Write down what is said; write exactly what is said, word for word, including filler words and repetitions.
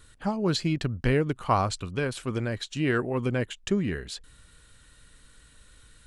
How was he to bear the cost of this for the next year or the next two years?